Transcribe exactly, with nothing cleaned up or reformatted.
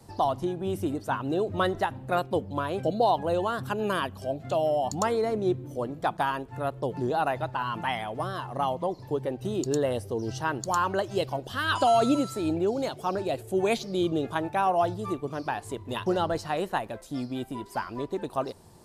ต่อทีวีสี่สิบสามนิ้วมันจะกระตุกไหมผมบอกเลยว่าขนาดของจอไม่ได้มีผลกับการกระตุกหรืออะไรก็ตามแต่ว่าเราต้องคุยกันที่ Resolution ความละเอียดของภาพจอยี่สิบสี่นิ้วเนี่ยความละเอียด Full เอช ดี หนึ่งพันเก้าร้อยยี่สิบคูณหนึ่งพันแปดสิบเนี่ยคุณเอาไปใช้ใส่กับทีวีสี่สิบสามนิ้วที่เป็นความละเอียด